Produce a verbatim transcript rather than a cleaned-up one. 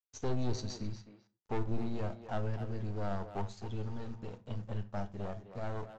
Se diese así, podría haber derivado posteriormente en el patriarcado